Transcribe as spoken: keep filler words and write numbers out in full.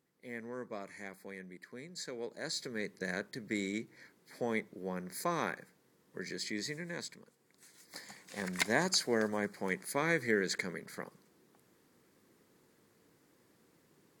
and we're about halfway in between, so we'll estimate that to be zero point one five. We're just using an estimate. And that's where my zero point five here is coming from.